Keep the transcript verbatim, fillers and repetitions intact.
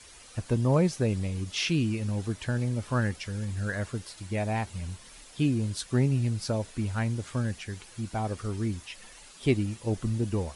At the noise they made, she in overturning the furniture in her efforts to get at him, he in screening himself behind the furniture to keep out of her reach, Kitty opened the door.